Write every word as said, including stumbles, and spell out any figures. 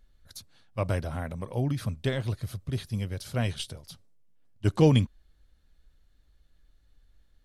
waarbij de Haarlemmerolie van dergelijke verplichtingen werd vrijgesteld. De koning